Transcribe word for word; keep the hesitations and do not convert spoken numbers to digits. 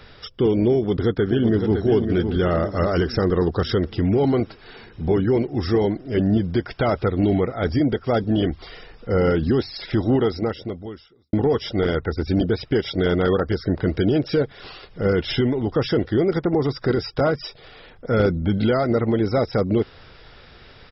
што ну вот гэта вельмі выгодны для Александра Лукашэнкі момант, бо ён ужо не дыктатар нумар адзін, дакладней ёсць фігура значна больш змрочная, так сказать, небяспечная на еўрапейскім кантыненце, чым Лукашэнка. Ён гэта можа скарыстаць для нармалізацыі адной